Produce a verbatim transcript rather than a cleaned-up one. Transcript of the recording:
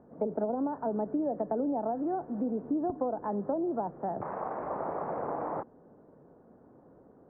El programa Al Matí de Catalunya Radio, dirigido por Antoni Bassas.